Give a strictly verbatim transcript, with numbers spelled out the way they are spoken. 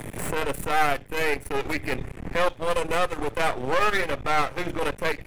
set aside things so that we can help one another without worrying about who's going to take